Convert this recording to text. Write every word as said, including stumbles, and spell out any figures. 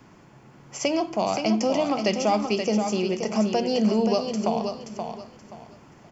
Singapore, and told him of the job vacancy with the company Loo worked for.